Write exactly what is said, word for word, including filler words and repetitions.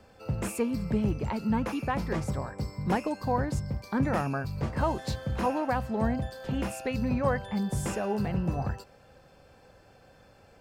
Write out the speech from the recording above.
Save big at Nike Factory Store, Michael Kors, Under Armour, Coach, Polo Ralph Lauren, Kate Spade New York, and so many more.